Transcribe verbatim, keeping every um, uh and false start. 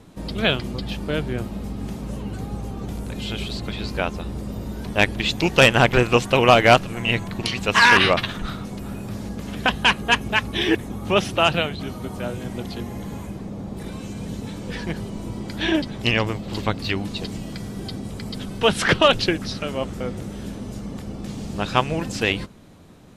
Wiem, bo się pojawiłem. Także wszystko się zgadza. Jakbyś tutaj nagle dostał laga, to by mnie kurwica strzeliła. Postaram się specjalnie dla ciebie. Nie miałbym kurwa gdzie uciec. Podskoczyć trzeba wtedy. Na hamulce ich.